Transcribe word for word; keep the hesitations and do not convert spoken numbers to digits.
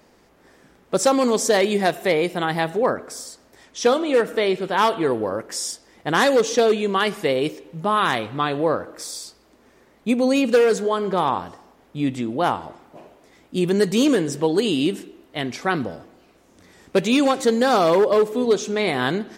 But someone will say, you have faith and I have works. Show me your faith without your works, and I will show you my faith by my works. You believe there is one God. You do well. Even the demons believe and tremble. But do you want to know, O foolish man,